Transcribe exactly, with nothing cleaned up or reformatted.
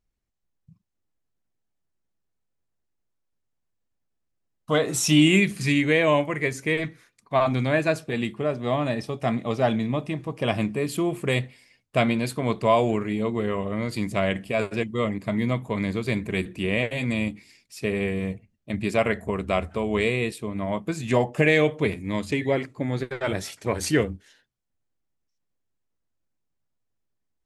Pues sí, sí, weón, porque es que cuando uno ve esas películas, weón, eso también, o sea, al mismo tiempo que la gente sufre, también es como todo aburrido, weón, uno sin saber qué hacer, weón. En cambio, uno con eso se entretiene, se empieza a recordar todo eso, ¿no? Pues yo creo, pues, no sé igual cómo sea la situación.